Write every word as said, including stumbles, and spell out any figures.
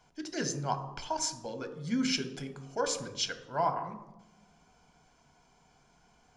It is not possible that you should think horsemanship wrong.